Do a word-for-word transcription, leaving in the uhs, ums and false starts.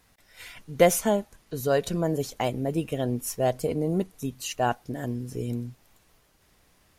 Deshalb sollte man sich einmal die Grenzwerte in den Mitgliedstaaten ansehen.